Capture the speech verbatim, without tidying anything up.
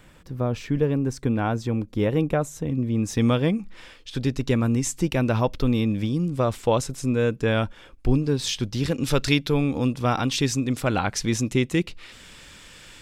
War Schülerin des Gymnasium Gehringgasse in Wien-Simmering, studierte Germanistik an der Hauptuni in Wien, war Vorsitzende der Bundesstudierendenvertretung und war anschließend im Verlagswesen tätig.